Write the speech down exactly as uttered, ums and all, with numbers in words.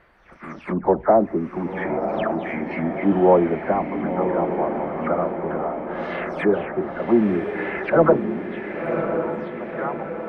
importante in tutti, tutti, tutti i ruoli del campo, nel campo al carattere della stessa. Quindi è una